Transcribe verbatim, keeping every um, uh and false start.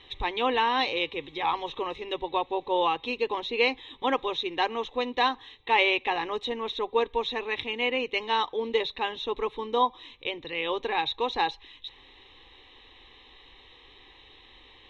española, eh, que ya vamos conociendo poco a poco aquí, que consigue, bueno, pues sin darnos cuenta, que cada noche nuestro cuerpo se regenere y tenga un descanso profundo, entre otras cosas.